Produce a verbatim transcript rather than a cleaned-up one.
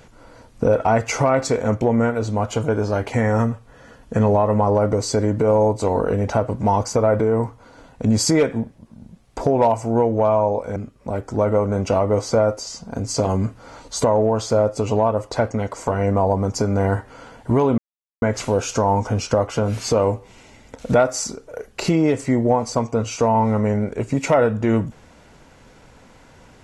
that I try to implement as much of it as I can in a lot of my LEGO City builds or any type of mocks that I do. And you see it pulled off real well in like LEGO Ninjago sets and some Star Wars sets. There's a lot of Technic frame elements in there. It really makes for a strong construction. So that's key if you want something strong. I mean, if you try to do